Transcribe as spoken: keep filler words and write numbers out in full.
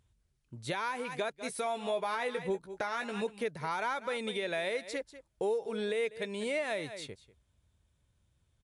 जाहि गति सँ मोबाइल भुगतान मुख्य धारा बनि गेल अछि ओ उल्लेखनीय अछि।